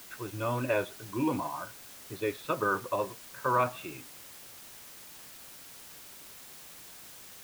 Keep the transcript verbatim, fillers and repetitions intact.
which was known as Gulimar, is a suburb of Karachi.